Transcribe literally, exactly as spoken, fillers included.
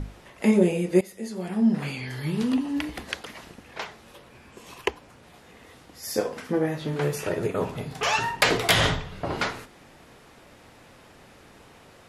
Anyway, this is what I'm wearing. So my bathroom is slightly open.